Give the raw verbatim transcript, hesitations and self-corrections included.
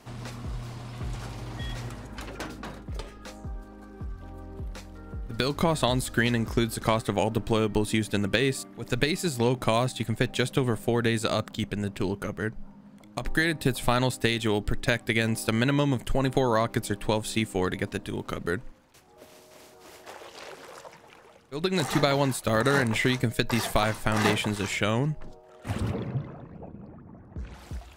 The build cost on screen includes the cost of all deployables used in the base. With the base's low cost, you can fit just over four days of upkeep in the tool cupboard. Upgraded to its final stage, it will protect against a minimum of twenty-four rockets or twelve C four to get the tool cupboard. Building the two by one starter, ensure you can fit these five foundations as shown.